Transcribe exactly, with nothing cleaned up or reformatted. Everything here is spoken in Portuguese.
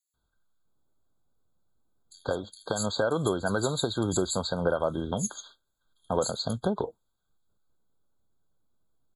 Tá, tá anunciaram o dois, né? Mas eu não sei se os dois estão sendo gravados juntos. Agora você me pegou.